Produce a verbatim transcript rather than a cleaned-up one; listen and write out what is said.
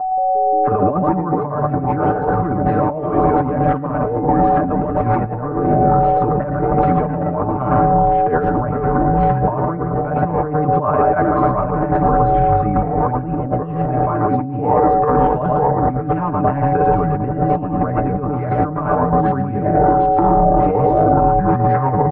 For the ones who work hard to ensure that the crew can always go the extra mile, and the ones who get in early, so everyone can go home on time, there's Grainger, offering professional-grade supplies backed by product experts, so you can quickly and easily find what you need. Plus, you can count on access to a committed team ready to go the extra mile for you. Plus, you can count on